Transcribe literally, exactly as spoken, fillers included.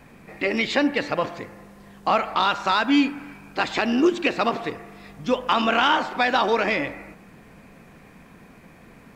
tension के सबब से और आसाबी तशन्नुज के सबब से जो अमराज पैदा हो रहे हैं,